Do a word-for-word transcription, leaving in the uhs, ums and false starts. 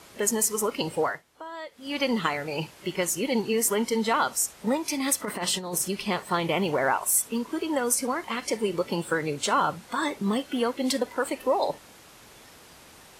business was looking for. But you didn't hire me because you didn't use LinkedIn Jobs. LinkedIn has professionals you can't find anywhere else, including those who aren't actively looking for a new job, but might be open to the perfect role.